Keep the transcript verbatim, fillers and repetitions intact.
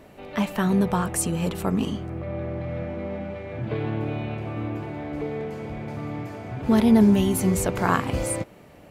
I found the box you hid for me. What an amazing surprise.